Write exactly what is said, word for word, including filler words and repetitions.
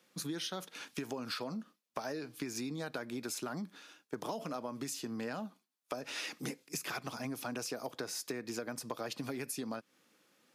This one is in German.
Wirtschaft. Wir wollen schon, weil wir sehen ja, da geht es lang. Wir brauchen aber ein bisschen mehr, weil mir ist gerade noch eingefallen, dass ja auch das, der, dieser ganze Bereich, den wir jetzt hier mal